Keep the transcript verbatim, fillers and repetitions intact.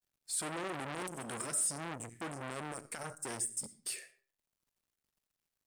selon le nombre de racines du polynôme caractéristique.